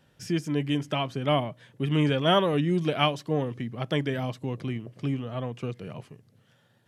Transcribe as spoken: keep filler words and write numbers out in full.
consistent at getting stops at all, which means Atlanta are usually outscoring people. I think they outscore Cleveland. Cleveland, I don't trust their offense.